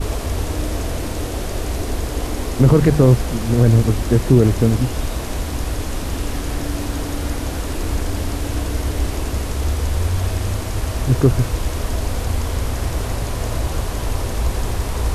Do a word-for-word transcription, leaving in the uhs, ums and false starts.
Mejor que todos. Bueno, pues es tu elección. Escoge.